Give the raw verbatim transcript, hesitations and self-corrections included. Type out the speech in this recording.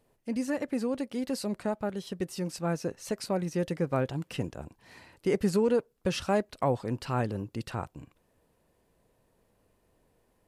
In dieser Episode geht es um körperliche bzw. sexualisierte Gewalt an Kindern. Die Episode beschreibt auch in Teilen die Taten.